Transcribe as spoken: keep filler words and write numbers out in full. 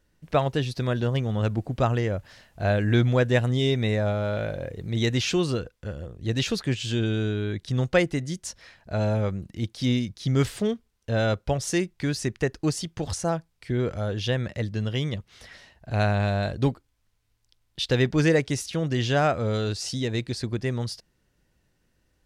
Parenthèse justement, Elden Ring, on en a beaucoup parlé euh, euh, le mois dernier, mais euh, mais il y a des choses, euh, il y a des choses que je, qui n'ont pas été dites euh, et qui qui me font euh, penser que c'est peut-être aussi pour ça que euh, j'aime Elden Ring. Euh, donc, je t'avais posé la question déjà euh, s'il y avait que ce côté Monster